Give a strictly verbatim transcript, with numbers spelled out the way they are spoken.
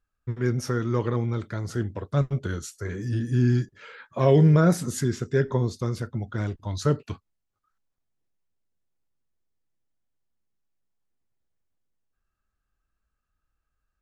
también se logra un alcance importante, este, y, y aún más si se tiene constancia como que del concepto.